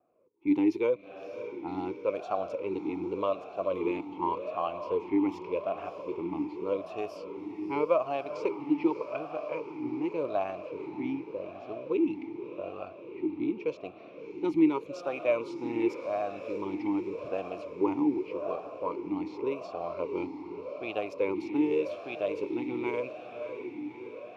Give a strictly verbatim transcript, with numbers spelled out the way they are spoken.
a few days ago. Uh, got someone to end at the end of the month because I'm only there part-time, so theoretically I don't have to give a month's notice. However, I have accepted the job over at Legoland for three days a week. Uh, should be interesting. Does mean I can stay downstairs and do my driving for them as well, which will work quite nicely. So I have uh, three days downstairs, three days at Legoland.